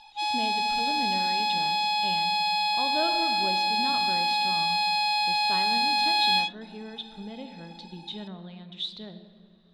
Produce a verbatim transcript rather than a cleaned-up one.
She made the preliminary address, and, although her voice was not very strong, the silent intention of her hearers permitted her to be generally understood.